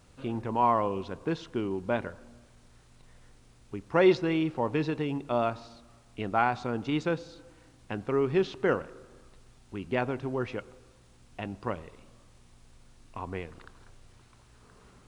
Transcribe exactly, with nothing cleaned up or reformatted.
making tomorrows at this school better. We praise Thee for visiting us in Thy Son Jesus, and through His Spirit we gather to worship and pray. Amen.